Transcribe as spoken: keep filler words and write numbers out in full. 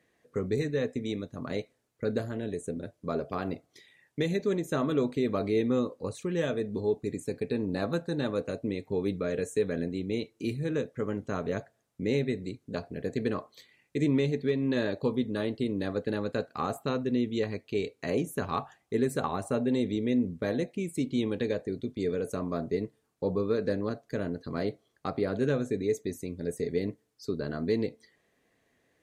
ප්‍රභේද ඇතිවීම තමයි ප්‍රධාන ලෙසම බලපාන්නේ. මේ හේතුව නිසාම ලෝකයේ වගේම ඕස්ට්‍රේලියාවෙත් බොහෝ පිරිසකට නැවත නැවතත් මේ කොවිඩ් වෛරසය වැළඳීමේ ඉහළ ප්‍රවණතාවයක් මේ වෙද්දී දක්නට තිබෙනවා. ඉතින් මේ හේතුවෙන් කොවිඩ් නයින්ටීන් නැවත නැවතත් ආසාදනය විය හැක්කේ ඇයි සහ එලෙස ආසාදනය වීමෙන් වැළකී සිටීමට ගත යුතු පියවර සම්බන්ධයෙන් ඔබව දැනුවත් කරන්න තමයි අපි අද දවසේදී එස් බී එස් සිංහල සේවයෙන් සූදානම් වෙන්නේ.